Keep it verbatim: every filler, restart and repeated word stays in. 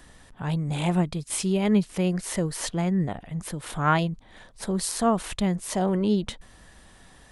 I never did see anything so slender and so fine, so soft and so neat.